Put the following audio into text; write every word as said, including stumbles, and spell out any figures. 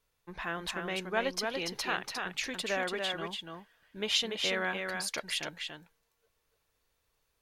compounds remain relatively intact and true to their original Mission-era construction.